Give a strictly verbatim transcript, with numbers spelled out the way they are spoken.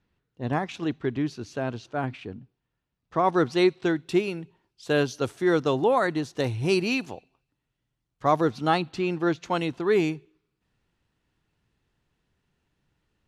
that actually produces satisfaction. Proverbs eight thirteen says the fear of the Lord is to hate evil. Proverbs nineteen verse twenty-three,